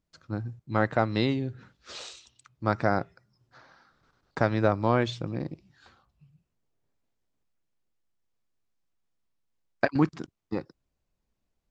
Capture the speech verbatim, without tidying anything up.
né? Marcar meio, marcar caminho da morte também. É muito.